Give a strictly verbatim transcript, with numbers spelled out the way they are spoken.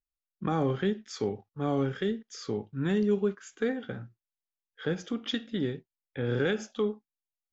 Maŭrico, Maŭrico, ne iru eksteren. Restu ĉi tie, restu!